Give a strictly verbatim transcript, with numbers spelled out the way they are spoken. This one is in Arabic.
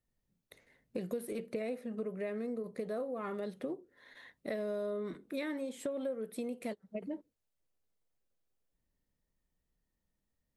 الجزء بتاعي في البروجرامينج وكده وعملته. أم، يعني الشغل روتيني كالعادة.